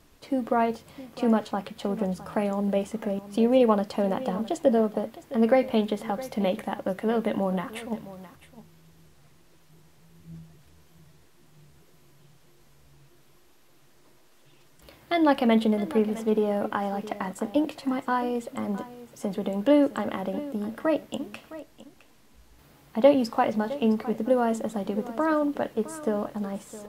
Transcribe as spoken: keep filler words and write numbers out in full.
too bright, too much like a children's crayon basically. So you really want to tone that down just a little bit, and the grey paint just helps to make that look a little bit more natural. And like I mentioned in the previous video, I like to add some ink to my eyes, and since we're doing blue, I'm adding the grey ink. I don't use quite as much ink with the blue eyes as I do with the brown, but it's still a nice